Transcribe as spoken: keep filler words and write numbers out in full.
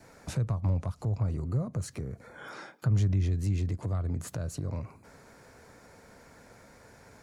fait par mon parcours en yoga, parce que, comme j'ai déjà dit, j'ai découvert la méditation